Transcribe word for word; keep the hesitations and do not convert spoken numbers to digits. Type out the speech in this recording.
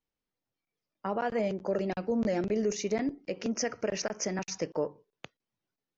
Abadeen koordinakundean bildu ziren ekintzak prestatzen hasteko.